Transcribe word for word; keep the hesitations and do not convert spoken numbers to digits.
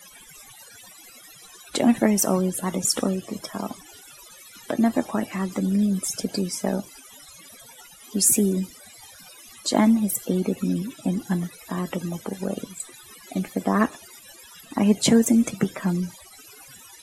Jennifer has always had a story to tell, but never quite had the means to do so. You see, Jen has aided me in unfathomable ways, and for that, I had chosen to become